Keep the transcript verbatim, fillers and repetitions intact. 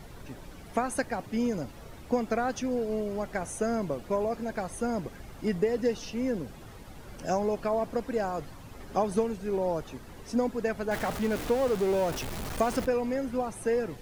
faça capina, contrate uma caçamba, coloque na caçamba e dê destino a um local apropriado, aos donos de lote. Se não puder fazer a capina toda do lote, faça pelo menos o aceiro.